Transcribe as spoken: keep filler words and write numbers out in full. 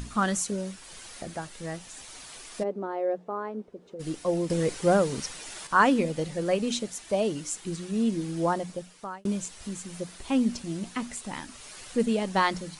Connoisseur, said Doctor X. To admire a fine picture the older it grows. I hear that her ladyship's face is really one of the finest pieces of painting extant, with the advantage